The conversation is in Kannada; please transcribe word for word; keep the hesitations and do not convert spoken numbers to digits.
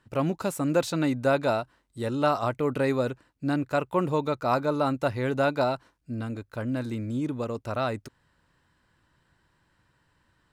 ಪ್ರಮುಖ ಸಂದರ್ಶನ ಇದ್ದಾಗ ಎಲ್ಲಾ ಆಟೋ ಡ್ರೈವರ್ ನನ್ ಕರ್ಕೊಂಡ್ ಹೋಗಕ್ ಆಗಲ್ಲ ಅಂತ ಹೇಳ್ದಾಗ ನಂಗ್ ಕಣ್ಣಲ್ಲಿ ನೀರ್ ಬರೋ ತರ ಆಯ್ತು.